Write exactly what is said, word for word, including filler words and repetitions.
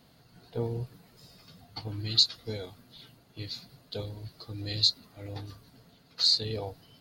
Thou comest well, if thou comest alone, say of